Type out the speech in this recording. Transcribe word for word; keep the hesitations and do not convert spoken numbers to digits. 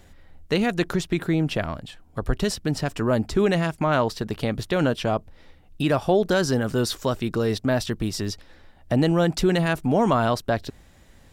They have the Krispy Kreme Challenge, where participants have to run two and a half miles to the campus donut shop, eat a whole dozen of those fluffy glazed masterpieces, and then run two and a half more miles back to